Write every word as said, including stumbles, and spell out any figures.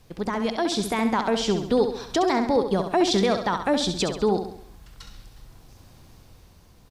北部大约二十三到二十五度，中南部有二十六到二十九度。